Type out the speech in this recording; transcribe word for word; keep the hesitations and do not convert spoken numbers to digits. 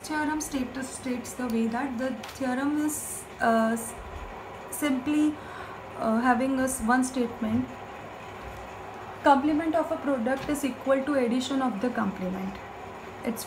Theorem status states the way that the theorem is uh, simply uh, having a one statement: complement of a product is equal to addition of the complement. It's